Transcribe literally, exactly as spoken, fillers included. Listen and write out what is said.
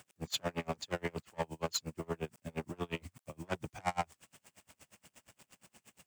concerning Ontario. twelve of us endured it, and it really uh, led the path